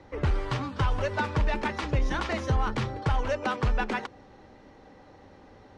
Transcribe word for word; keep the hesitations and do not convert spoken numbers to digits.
Baule ba mou be akati me jan bejan wa. Baule ba mou be akati